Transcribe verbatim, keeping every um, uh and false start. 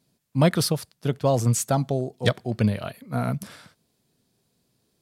Microsoft drukt wel zijn stempel op ja. OpenAI. Uh,